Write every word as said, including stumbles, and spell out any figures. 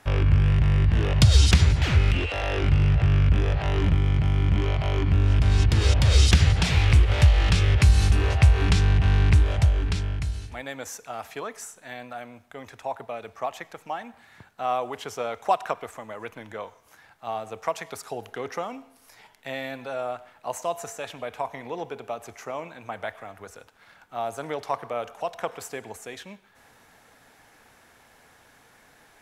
My name is uh, Felix, and I'm going to talk about a project of mine, uh, which is a quadcopter firmware written in Go. Uh, the project is called GoDrone, and uh, I'll start the session by talking a little bit about the drone and my background with it. Uh, then we'll talk about quadcopter stabilization.